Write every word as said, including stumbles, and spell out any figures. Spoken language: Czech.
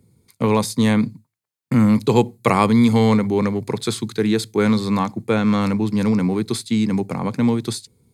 vlastně toho právního nebo, nebo procesu, který je spojen s nákupem nebo změnou nemovitostí nebo práva k nemovitosti.